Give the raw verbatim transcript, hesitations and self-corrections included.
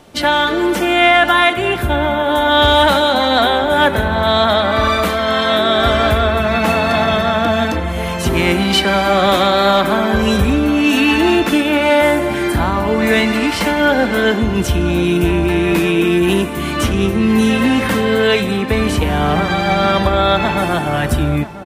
长洁白的河道，献上一片草原的深情，请你喝一杯下马酒。